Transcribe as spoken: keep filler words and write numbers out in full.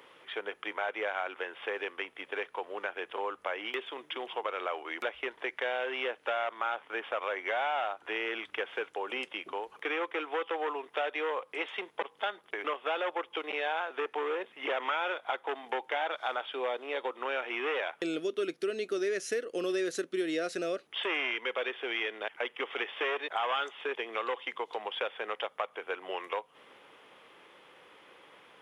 elecciones primarias al vencer en veintitrés comunas de todo el país. Es un triunfo para la U B I. La gente cada día está más desarraigada del quehacer político. Creo que el voto voluntario es importante. Nos da la oportunidad de poder llamar a convocar a la ciudadanía con nuevas ideas. ¿El voto electrónico debe ser o no debe ser prioridad, senador? Sí, me parece bien. Hay que ofrecer avances tecnológicos como se hace en otras partes del mundo.